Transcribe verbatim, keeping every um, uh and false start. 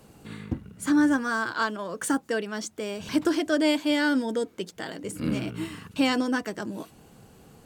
様々あの腐っておりまして、ヘトヘトで部屋戻ってきたらですね、うん、部屋の中がもう